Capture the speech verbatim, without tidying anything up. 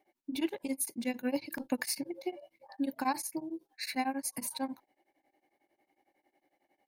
Due to its geographical proximity, Newcastle shares a strong